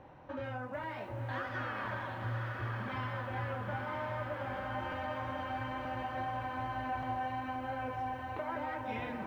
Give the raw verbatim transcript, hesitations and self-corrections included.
Right. Back in